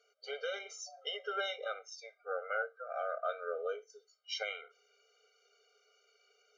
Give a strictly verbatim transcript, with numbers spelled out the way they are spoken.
Today, Speedway and Super America are unrelated chains.